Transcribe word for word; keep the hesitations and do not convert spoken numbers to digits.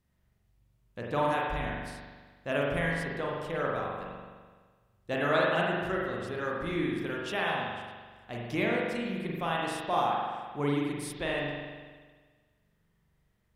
that don't have parents, that have parents that don't care about them, that are underprivileged, that are abused, that are challenged. I guarantee you can find a spot where you can spend